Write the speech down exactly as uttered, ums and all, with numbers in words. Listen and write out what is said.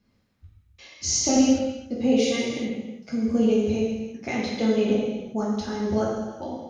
Studying the patient and completing paperwork and donating one-time blood sample.